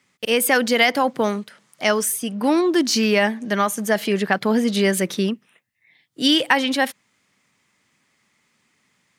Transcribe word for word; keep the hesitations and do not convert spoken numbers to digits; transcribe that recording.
Esse é o Direto ao Ponto. É o segundo dia do nosso desafio de quatorze dias aqui. E a gente vai